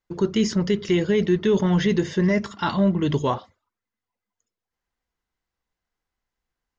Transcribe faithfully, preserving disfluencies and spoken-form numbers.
Les côtés sont éclairés de deux rangées de fenêtres à angle droit.